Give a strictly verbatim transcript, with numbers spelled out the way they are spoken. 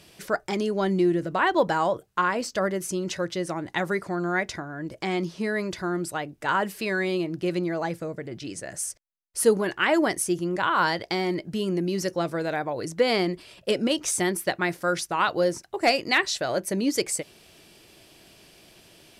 For anyone new to the Bible Belt, I started seeing churches on every corner I turned and hearing terms like God-fearing and giving your life over to Jesus. So when I went seeking God and being the music lover that I've always been, it makes sense that my first thought was, okay, Nashville, it's a music city.